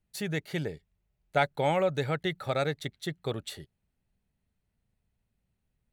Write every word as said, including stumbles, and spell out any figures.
ଆସି ଦେଖିଲେ, ତା କଅଁଳ ଦେହଟି ଖରାରେ ଚିକ୍‌ଚିକ୍ କରୁଛି ।